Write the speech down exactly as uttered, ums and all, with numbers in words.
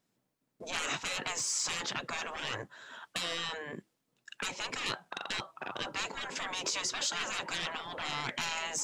Yeah, that is such a good one. Um, I think a, a, a big one for me too, especially as I've gotten older, is